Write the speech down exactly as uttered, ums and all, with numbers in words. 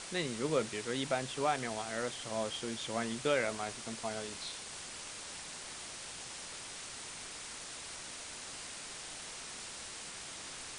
那你如果比如说一般去外面玩的时候，是喜欢一个人吗？还是跟朋友一起？